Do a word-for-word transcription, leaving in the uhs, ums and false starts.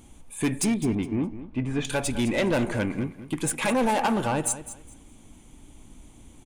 Für diejenigen, die diese Strategien ändern könnten, gibt es keinerlei Anreiz,